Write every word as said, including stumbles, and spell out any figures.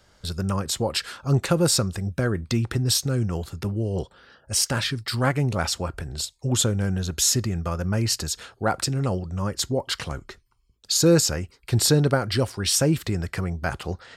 of the Night's Watch uncover something buried deep in the snow north of the wall, a stash of dragonglass weapons, also known as obsidian by the maesters, wrapped in an old Night's Watch cloak. Cersei, concerned about Joffrey's safety in the coming battle,